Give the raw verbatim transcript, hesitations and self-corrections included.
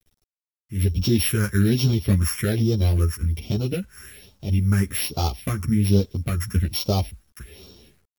He's a producer originally from Australia, now lives in Canada, and he makes uh, funk music, a bunch of different stuff.